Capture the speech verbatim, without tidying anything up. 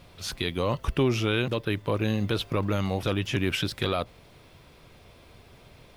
którzy do tej pory bez problemu zaliczyli wszystkie lata.